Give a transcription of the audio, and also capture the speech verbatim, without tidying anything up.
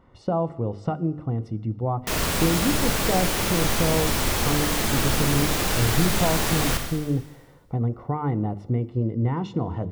Self, Will Sutton, Clancy Dubois. Will you discuss K S L, a recall campaign violent crime that's making national headlines?